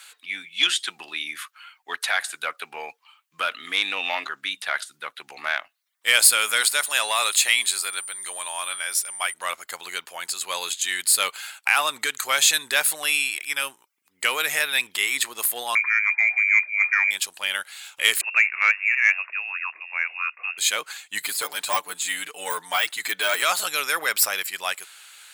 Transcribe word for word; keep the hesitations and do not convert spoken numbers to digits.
you used to believe were tax deductible, but may no longer be tax deductible now. Yeah, so there's definitely a lot of changes that have been going on, and as Mike brought up a couple of good points as well as Jude. So, Alan, good question. Definitely, you know, go ahead and engage with a full-on financial planner. If you like the show, you could certainly talk with Jude or Mike. You could uh, you also go to their website if you'd like.